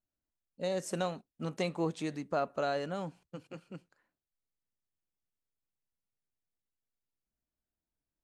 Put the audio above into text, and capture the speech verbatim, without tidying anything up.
É, você não, não tem curtido ir pra praia, não?